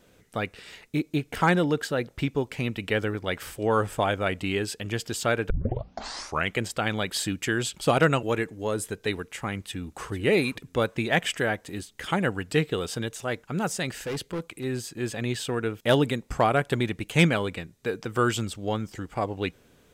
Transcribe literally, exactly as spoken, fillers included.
Like, it, it kind of looks like people came together with like four or five ideas and just decided to Frankenstein like sutures. So I don't know what it was that they were trying to create, but the extract is kind of ridiculous. And it's like, I'm not saying Facebook is is any sort of elegant product. I mean, it became elegant. The, the versions one through probably